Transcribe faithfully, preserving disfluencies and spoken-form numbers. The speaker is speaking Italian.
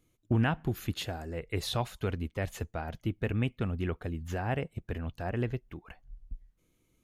Un'app ufficiale e software di terze parti permettono di localizzare e prenotare le vetture.